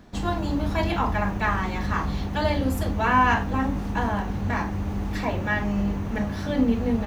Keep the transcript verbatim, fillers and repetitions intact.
ช่วงนี้ไม่ค่อยได้ออกกำลังกายอะค่ะก็เลยรู้สึกว่าร่างเอ่อแบบไขมันมันขึ้นนิดนึง